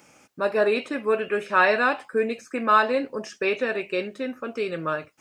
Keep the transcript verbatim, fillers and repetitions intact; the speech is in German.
Margarete wurde durch Heirat Königsgemahlin und später Regentin von Dänemark.